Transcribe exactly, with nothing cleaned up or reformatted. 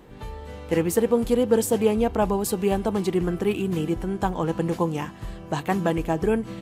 Tidak bisa dipungkiri bersedianya Prabowo Subianto menjadi menteri ini ditentang oleh pendukungnya. Bahkan Bani Kadrun